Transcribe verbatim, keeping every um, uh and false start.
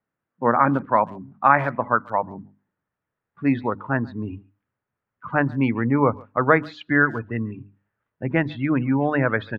Lord, I'm the problem. I have the heart problem. Please, Lord, cleanse me. Cleanse me. Renew a, a right spirit within me. Against you and you only have I sinned.